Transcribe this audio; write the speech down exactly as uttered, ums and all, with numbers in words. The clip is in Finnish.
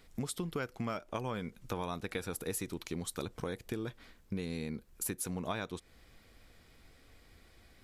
Musta tuntuu, että kun mä aloin tavallaan tekemään sellaista esitutkimusta tälle projektille, niin sitten se mun ajatus